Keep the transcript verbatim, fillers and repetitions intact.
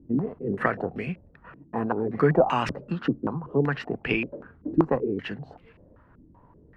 in front of me, and I'm going to ask each of them how much they paid to their agents